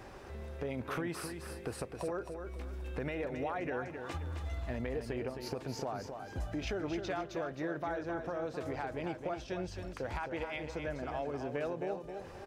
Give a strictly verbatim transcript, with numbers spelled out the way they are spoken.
They increased the support, they made it wider, and they made it so you don't slip and slide. Be sure to reach out to our Gear Advisor pros if you have any questions. They're happy to answer them and always available.